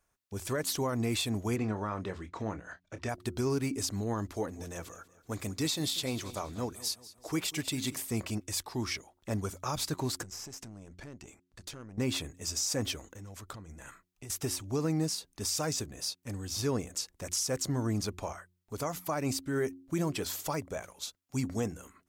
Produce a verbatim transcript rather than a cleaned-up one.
With threats to our nation waiting around every corner, adaptability is more important than ever. When conditions change without notice, quick strategic thinking is crucial. And with obstacles consistently impending, determination is essential in overcoming them. It's this willingness, decisiveness, and resilience that sets Marines apart. With our fighting spirit, we don't just fight battles, we win them.